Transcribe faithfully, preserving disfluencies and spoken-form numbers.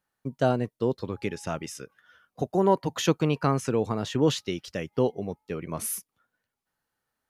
インターネットを届けるサービス、ここの特色に関するお話をしていきたいと思っております。